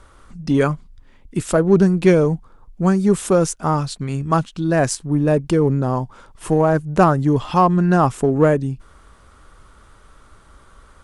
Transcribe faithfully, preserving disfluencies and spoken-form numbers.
Dear, if I wouldn't go when you first asked me, much less will I go now, for I have done you harm enough already.